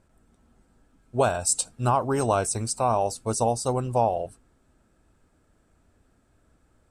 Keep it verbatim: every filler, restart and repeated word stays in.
West, not realizing Styles was also involved.